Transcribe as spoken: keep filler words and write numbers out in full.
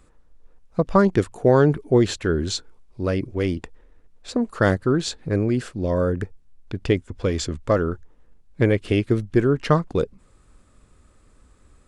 a pint of corned oysters, light weight, some crackers and leaf lard to take the place of butter, and a cake of bitter chocolate.